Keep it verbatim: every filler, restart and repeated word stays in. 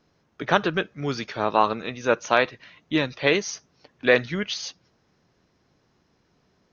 Bekannte Mitmusiker waren in dieser Zeit Ian Paice, Glenn Hughes,